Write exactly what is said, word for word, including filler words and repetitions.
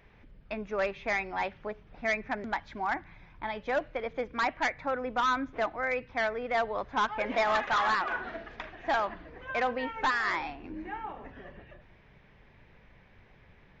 enjoy sharing life with hearing from much more. And I joke that if this, my part totally bombs, don't worry, Carolita will talk and bail us all out. So it'll be fine.